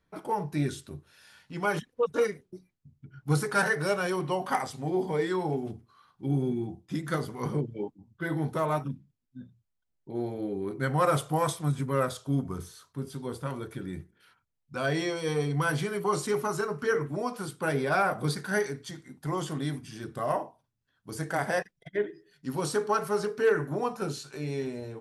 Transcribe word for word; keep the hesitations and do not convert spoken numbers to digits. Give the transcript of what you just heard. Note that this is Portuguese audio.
contexto. Imagina você, você carregando aí o Dom Casmurro, aí o, o Kim Casmurro, perguntar lá do o Memórias Póstumas de Brás Cubas. Putz, eu gostava daquele. Daí, eh, imagine você fazendo perguntas para I A. Você carre- te- trouxe o livro digital, você carrega ele e você pode fazer perguntas